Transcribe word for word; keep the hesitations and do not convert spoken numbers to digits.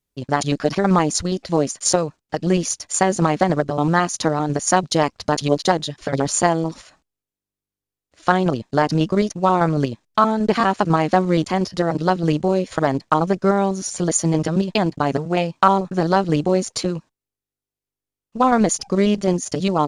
that you could hear my sweet voice, so, at least says my venerable master on the subject, but you'll judge for yourself. Finally, let me greet warmly, on behalf of my very tender and lovely boyfriend, all the girls listening to me, and by the way, all the lovely boys too. Warmest greetings to you all.